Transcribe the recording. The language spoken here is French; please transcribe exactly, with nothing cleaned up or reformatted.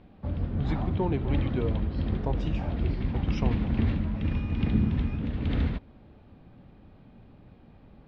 Nous écoutons les bruits du dehors, attentifs à tout changement.